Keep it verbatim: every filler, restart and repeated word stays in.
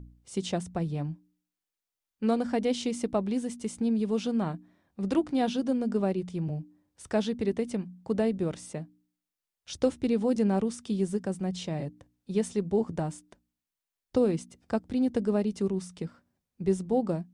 сейчас поем». Но находящаяся поблизости с ним его жена вдруг неожиданно говорит ему: «Скажи перед этим, куда и бёрся», что в переводе на русский язык означает «если Бог даст». То есть, как принято говорить у русских, без Бога